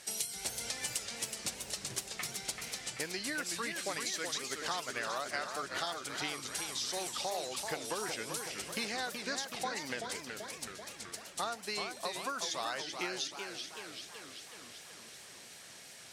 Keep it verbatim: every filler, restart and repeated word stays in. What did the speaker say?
In the year three twenty-six of the Common Era, after Constantine's so-called conversion, he had this coin minted. On the averse side is